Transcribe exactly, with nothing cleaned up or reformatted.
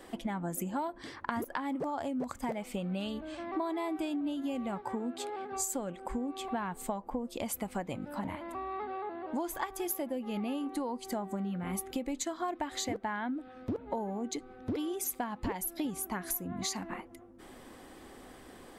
تکنوازی ها از انواع مختلف نی مانند نی لاکوک، سولکوک و فاکوک استفاده می کند. وسعت صدای نی دو اکتاو و نیم است که به چهار بخش بم، اوج، قیس و پس قیس تقسیم می شود.